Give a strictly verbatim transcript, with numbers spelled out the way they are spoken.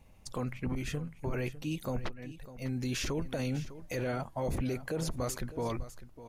His contributions were a key component in the Showtime era of Lakers basketball.